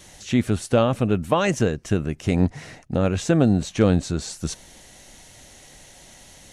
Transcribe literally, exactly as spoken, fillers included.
Chief of Staff and Advisor to the King, Naira Simmons, joins us this